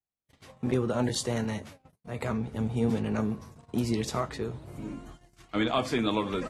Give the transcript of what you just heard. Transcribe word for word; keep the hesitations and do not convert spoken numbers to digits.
and be able to understand that, like, I'm I'm human and I'm easy to talk to. I mean, I've seen a lot of the